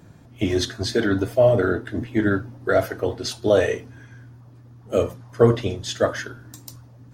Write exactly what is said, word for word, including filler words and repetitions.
He is considered the father of computer graphical display of protein structure.